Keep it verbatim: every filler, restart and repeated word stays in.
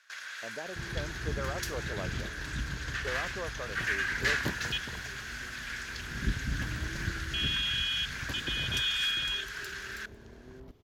and that extends to their outdoor collection. Their outdoor furniture is built